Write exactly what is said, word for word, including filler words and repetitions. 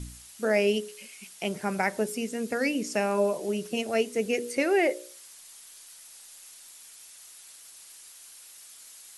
break and come back with season three. So we can't wait to get to it.